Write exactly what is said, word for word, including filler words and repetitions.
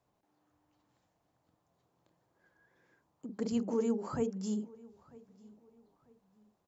григорий уходи